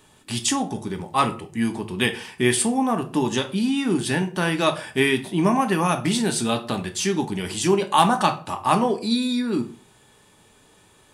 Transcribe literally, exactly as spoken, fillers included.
議長国でもあるということで、えー、そうなるとじゃあ イーユー 全体が、えー、今まではビジネスがあったんで中国には非常に甘かったあの イーユー